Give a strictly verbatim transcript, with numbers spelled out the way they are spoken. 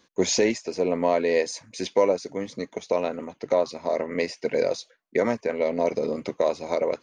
kus seista selle maali ees, siis pole see kunstnikust olenemata kaasahaarav meistrireas ja ometi on Leonardo tuntud kaasahaaravat.